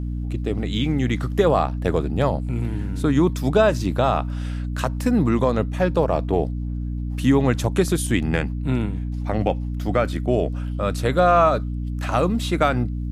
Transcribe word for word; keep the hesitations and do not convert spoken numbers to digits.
때문에 이익률이 극대화 되거든요. 음. 그래서 이 두 가지가 같은 물건을 팔더라도 비용을 적게 쓸 수 있는 음. 방법 두 가지고 어, 제가 다음 시간